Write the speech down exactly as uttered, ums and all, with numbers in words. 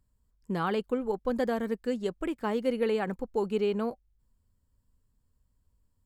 நாளைக்குள் ஒப்பந்ததாரருக்கு எப்படி காய்கறிகளை அனுப்பப் போகிறேனோ